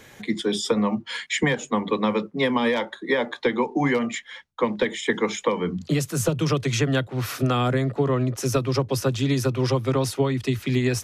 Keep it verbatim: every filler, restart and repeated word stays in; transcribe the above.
I co jest ceną śmieszną, to nawet nie ma jak, jak tego ująć w kontekście kosztowym. Jest za dużo tych ziemniaków na rynku, rolnicy za dużo posadzili, za dużo wyrosło i w tej chwili jest